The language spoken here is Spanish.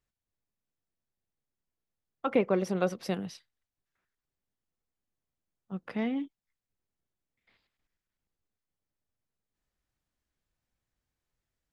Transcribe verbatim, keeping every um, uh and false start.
Ok, ¿cuáles son las opciones? Ok.